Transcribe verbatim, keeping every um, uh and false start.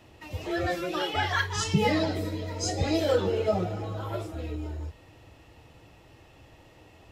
Speed, speed or reload?